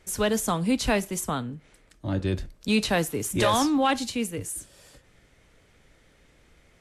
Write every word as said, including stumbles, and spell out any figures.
Sweater song. Who chose this one? I did. You chose this. Yes. Dom, why'd you choose this?